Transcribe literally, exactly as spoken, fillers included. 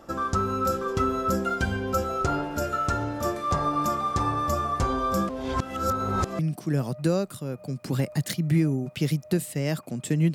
Une couleur d'ocre qu'on pourrait attribuer aux pyrites de fer contenues